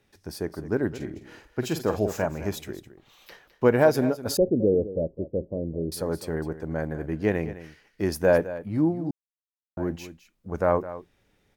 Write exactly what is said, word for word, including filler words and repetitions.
the sacred liturgy, but just their whole family history. But it has a, a secondary effect, which I find very salutary with the men in the beginning, is that you language without